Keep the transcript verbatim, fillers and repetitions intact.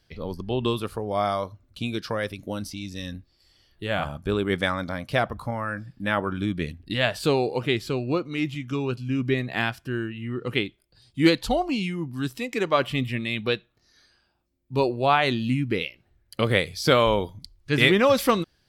I was the Bulldozer for a while. King of Troy, I think, one season. Yeah. Uh, Billy Ray Valentine, Capricorn. Now we're Lubin. Yeah. So, okay. So what made you go with Lubin after you were, okay. You had told me you were thinking about changing your name, but, but why Lubin? Okay. So. Because we know it's from